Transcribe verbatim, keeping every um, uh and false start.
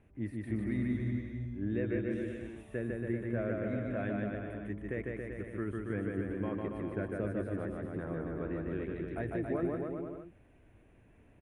is to really leverage self-data real-time to detect the first trend in the market. So that's obviously now everybody is doing it. I think one